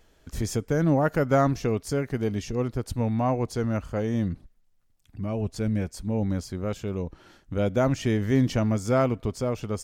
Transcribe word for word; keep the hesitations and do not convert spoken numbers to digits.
תפיסתנו, רק אדם שעוצר כדי לשאול את עצמו מה הוא רוצה מהחיים, מה הוא רוצה מעצמו ומהסביבה שלו, ואדם שהבין שהמזל הוא תוצר של